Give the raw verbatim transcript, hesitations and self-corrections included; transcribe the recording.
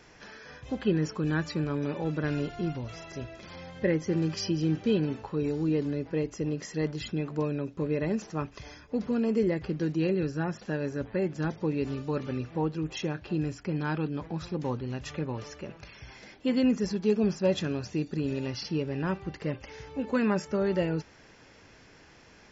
u kineskoj nacionalnoj obrani i vojsci. Predsjednik Xi Jinping, koji je ujedno i predsjednik Središnjeg vojnog povjerenstva, u ponedjeljak je dodijelio zastave za pet zapovjednih borbenih područja kineske narodno-oslobodilačke vojske. Jedinice su tijekom svečanosti primile Xijeve naputke u kojima stoji da je